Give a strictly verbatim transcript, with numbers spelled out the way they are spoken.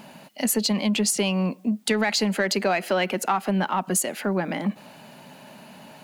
is such an interesting direction for it to go. I feel like it's often the opposite for women.